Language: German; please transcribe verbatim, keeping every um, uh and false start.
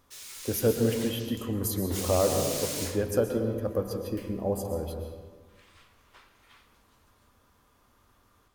Deshalb möchte ich die Kommission fragen, ob die derzeitigen Kapazitäten ausreichen.